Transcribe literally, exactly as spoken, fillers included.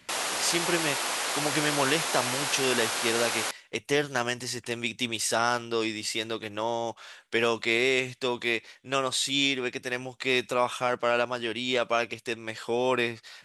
Siempre me, como que me molesta mucho de la izquierda que eternamente se estén victimizando y diciendo que no, pero que esto, que no nos sirve, que tenemos que trabajar para la mayoría, para que estén mejores.